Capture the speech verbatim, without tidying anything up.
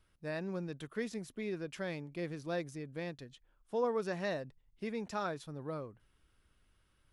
Then, when the decreasing speed of the train gave his legs the advantage, Fuller was ahead, heaving ties from the road.